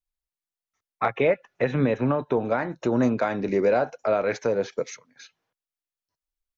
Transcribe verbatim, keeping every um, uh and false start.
Aquest és més un autoengany que un engany deliberat a la resta de les persones.